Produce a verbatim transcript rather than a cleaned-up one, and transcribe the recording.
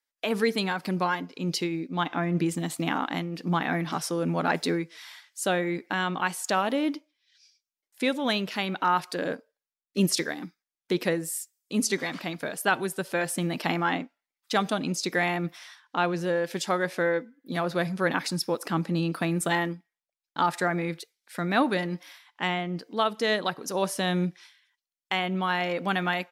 everything I've combined into my own business now and my own hustle and what I do. So um, I started, Feel the Lean came after Instagram because Instagram came first. That was the first thing that came. I jumped on Instagram. I was a photographer. You know, I was working for an action sports company in Queensland after I moved from Melbourne and loved it. Like, it was awesome. And my one of my